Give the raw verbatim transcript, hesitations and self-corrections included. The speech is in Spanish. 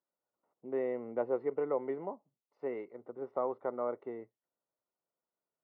de, de hacer siempre lo mismo. Sí, entonces estaba buscando a ver qué,